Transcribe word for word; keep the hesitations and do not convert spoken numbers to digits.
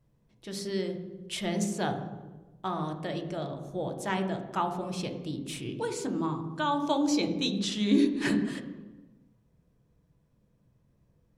就是全省呃的一个火灾的高风险地区。为什么高风险地区？